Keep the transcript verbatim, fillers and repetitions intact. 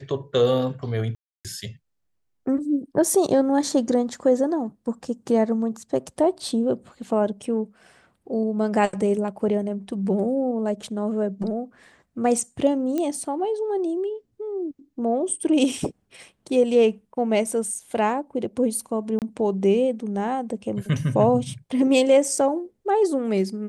despertou tanto o meu interesse. Uhum. Assim, eu não achei grande coisa, não, porque criaram muita expectativa, porque falaram que o, o mangá dele lá coreano é muito bom, o light novel é bom, mas pra mim é só mais um anime hum, monstro e que ele começa fraco e depois descobre um poder do nada que é muito forte. Pra mim ele é só um, mais um mesmo.